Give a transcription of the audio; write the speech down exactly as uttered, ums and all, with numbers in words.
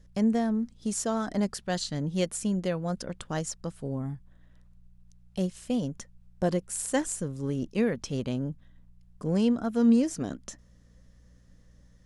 In them, he saw an expression he had seen there once or twice before, a faint but excessively irritating gleam of amusement.